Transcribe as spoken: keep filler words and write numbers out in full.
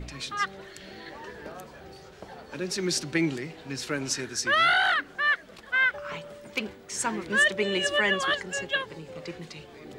I don't see Mister Bingley and his friends here this evening. I think some of Mister Bingley's friends would consider it beneath their dignity.